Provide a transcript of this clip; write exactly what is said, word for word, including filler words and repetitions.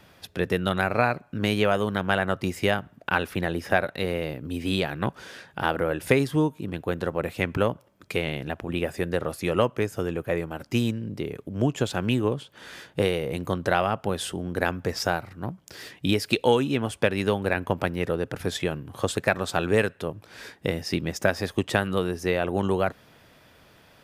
pretendo narrar, me he llevado una mala noticia al finalizar eh, mi día, ¿no? Abro el Facebook y me encuentro, por ejemplo, que en la publicación de Rocío López o de Leocadio Martín, de muchos amigos, eh, encontraba pues un gran pesar, ¿no? Y es que hoy hemos perdido un gran compañero de profesión, José Carlos Alberto. Eh, si me estás escuchando desde algún lugar